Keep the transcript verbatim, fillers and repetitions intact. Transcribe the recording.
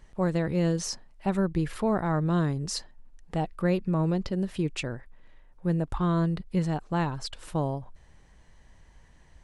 For there is, ever before our minds, that great moment in the future when the pond is at last full.